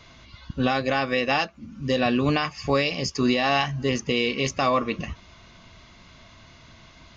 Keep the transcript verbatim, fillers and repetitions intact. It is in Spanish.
La gravedad de la Luna fue estudiada desde esta órbita.